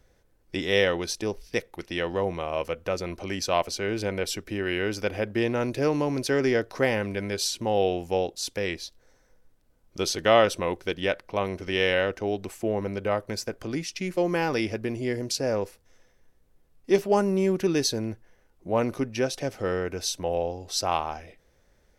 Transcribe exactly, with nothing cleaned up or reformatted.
The air was still thick with the aroma of a dozen police officers and their superiors that had been, until moments earlier, crammed in this small vault space. The cigar smoke that yet clung to the air told the form in the darkness that Police Chief O'Malley had been here himself. If one knew to listen, one could just have heard a small sigh.